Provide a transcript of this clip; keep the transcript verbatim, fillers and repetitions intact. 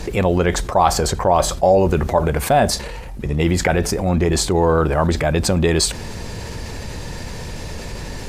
analytics process across all of the Department of Defense. I mean, the Navy's got its own data store, the Army's got its own data store.